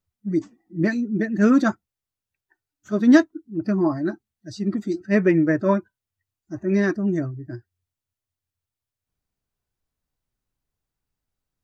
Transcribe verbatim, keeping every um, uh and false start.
vị miễn miễn thứ cho. Câu thứ nhất mà tôi hỏi đó là xin quý vị phê bình về tôi. Là tôi nghe tôi không hiểu gì cả.